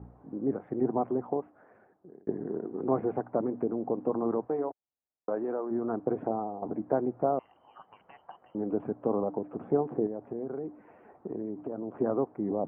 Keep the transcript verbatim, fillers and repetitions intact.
Mira, sin ir más lejos, eh, no es exactamente en un contorno europeo. Ayer ha habido una empresa británica del sector de la construcción, C H R, eh, que ha anunciado que iba